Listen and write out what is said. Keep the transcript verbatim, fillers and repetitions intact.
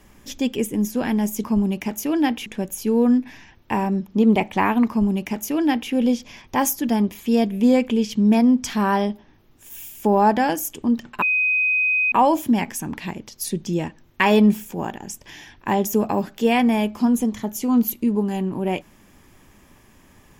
Wichtig ist in so einer Kommunikation der Situation, ähm, neben der klaren Kommunikation natürlich, dass du dein Pferd wirklich mental forderst und Aufmerksamkeit zu dir einforderst. Also auch gerne Konzentrationsübungen oder